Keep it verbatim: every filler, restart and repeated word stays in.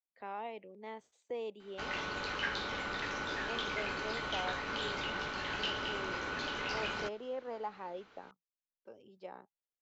acaba de ver una serie, entonces estaba aquí como que, como serie relajadita, to- y ya.